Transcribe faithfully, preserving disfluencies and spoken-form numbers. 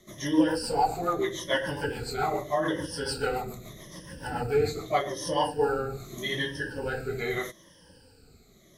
Julex software, which that company is now a part of Cisco. Uh, this is like the software needed to collect the data